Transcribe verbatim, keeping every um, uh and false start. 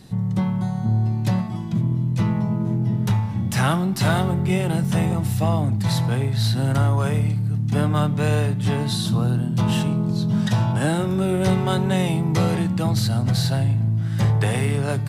Time and time again I think I'm falling through space, and I wake up in my bed just sweating sheets, remembering my name but it don't sound the same. Day like